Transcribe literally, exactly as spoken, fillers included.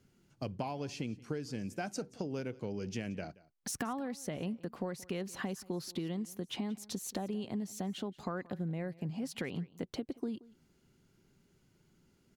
abolishing prisons. That's a political agenda. Scholars say the course gives high school students the chance to study an essential part of American history that typically